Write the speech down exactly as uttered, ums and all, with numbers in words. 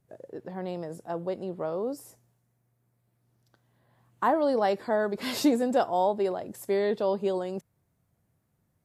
her name is uh, Whitney Rose. I really like her because she's into all the like spiritual healing